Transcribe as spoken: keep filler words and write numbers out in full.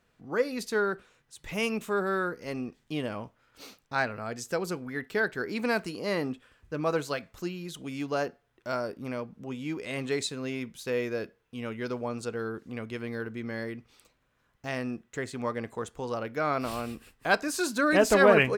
raised her, is paying for her, and, you know, I don't know. I just, that was a weird character. Even at the end, the mother's like, please, will you let, uh, you know, will you and Jason Lee say that, you know, you're the ones that are, you know, giving her to be married? And Tracy Morgan, of course, pulls out a gun on, at this is during at the ceremony.